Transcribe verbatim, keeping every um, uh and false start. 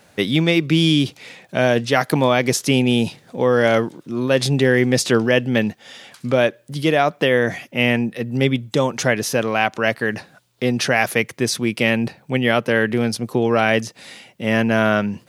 You may be uh, Giacomo Agostini or a legendary Mister Redman, but you get out there and maybe don't try to set a lap record in traffic this weekend when you're out there doing some cool rides. And um,